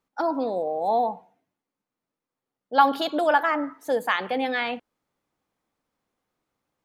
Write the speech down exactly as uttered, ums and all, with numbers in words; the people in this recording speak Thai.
โอ้โฮ ลองคิดดูแล้วกัน สื่อสารกันยังไง?